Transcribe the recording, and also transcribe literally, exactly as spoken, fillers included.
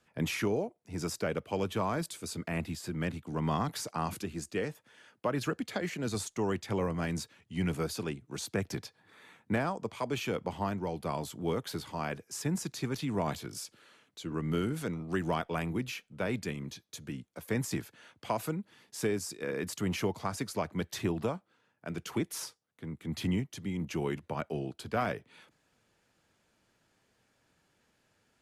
And sure, his estate apologised for some anti-Semitic remarks after his death, but his reputation as a storyteller remains universally respected. Now, the publisher behind Roald Dahl's works has hired sensitivity writers to remove and rewrite language they deemed to be offensive. Puffin says it's to ensure classics like Matilda and the Twits can continue to be enjoyed by all today.